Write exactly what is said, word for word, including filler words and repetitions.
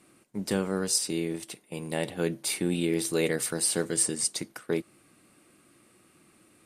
Dover received a knighthood two years later for services to Great Britain.